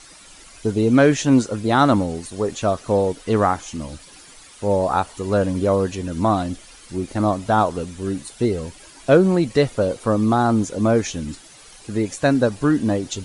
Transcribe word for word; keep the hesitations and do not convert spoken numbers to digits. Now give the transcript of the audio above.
to the emotions of the animals, which are called irrational. For after learning the origin of mind, we cannot doubt that brutes feel, only differ from man's emotions, to the extent that brute nature